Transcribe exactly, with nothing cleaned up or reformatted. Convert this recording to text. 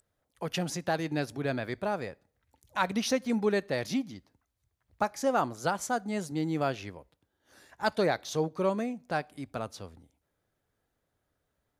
o čem si tady dnes budeme vyprávět, a když se tím budete řídit, pak se vám zásadně změní váš život. A to jak soukromý, tak i pracovní.